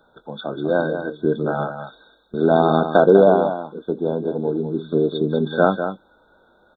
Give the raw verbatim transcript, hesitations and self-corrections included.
responsabilidad, es decir, la, la tarea, efectivamente, como bien dice, es inmensa,